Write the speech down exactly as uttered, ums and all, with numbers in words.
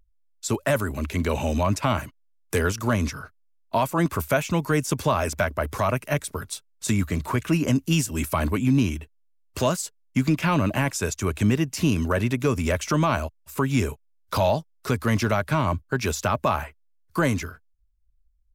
so everyone can go home on time. There's Grainger, offering professional-grade supplies backed by product experts so you can quickly and easily find what you need. Plus, you can count on access to a committed team ready to go the extra mile for you. Call, click Grainger dot com, or just stop by. Grainger,